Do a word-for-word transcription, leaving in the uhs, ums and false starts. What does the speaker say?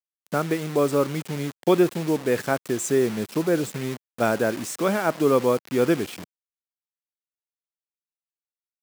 مثلا به این بازار میتونید خودتون رو به خط سه مترو برسونید و در ایستگاه عبدالآباد پیاده بشید.